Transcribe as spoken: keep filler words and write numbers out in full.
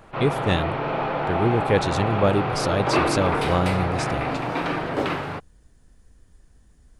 If then, the ruler catches anybody besides himself lying in the stake.